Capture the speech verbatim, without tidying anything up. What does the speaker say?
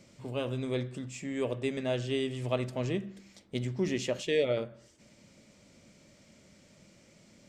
découvrir de nouvelles cultures, déménager, vivre à l'étranger. Et du coup, j'ai cherché. euh,